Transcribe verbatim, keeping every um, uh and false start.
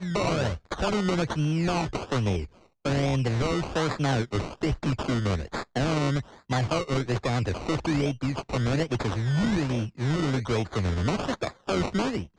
There, twenty minutes max for me. And the very first night was fifty-two minutes. And my heart rate is down to fifty-eight beats per minute, which is really, really great for me. And that's just the first night.